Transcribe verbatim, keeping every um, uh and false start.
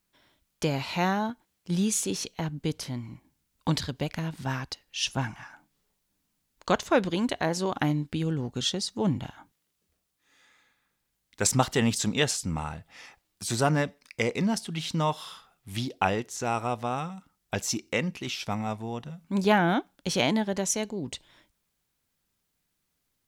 Der Herr ließ sich erbitten, und Rebekka ward schwanger. Gott vollbringt also ein biologisches Wunder. Das macht er nicht zum ersten Mal. Susanne, erinnerst du dich noch, wie alt Sarah war, als sie endlich schwanger wurde? Ja, ich erinnere das sehr gut.